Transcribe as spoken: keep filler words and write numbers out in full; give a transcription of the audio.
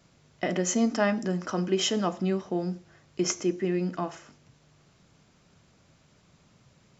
At the same time the completion of new homes is tapering off